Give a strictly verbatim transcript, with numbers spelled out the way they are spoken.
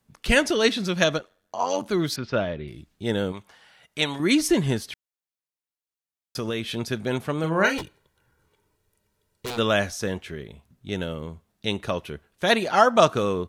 cancellations have happened all through society. You know, in recent history, cancellations have been from the right in the last century, you know, in culture. Fatty Arbuckle